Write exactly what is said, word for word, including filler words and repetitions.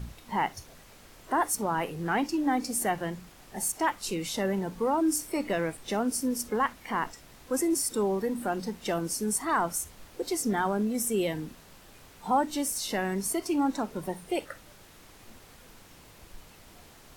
pet. That's why in nineteen ninety-seven a statue showing a bronze figure of Johnson's black cat was installed in front of Johnson's house, which is now a museum. Hodge is shown sitting on top of a thick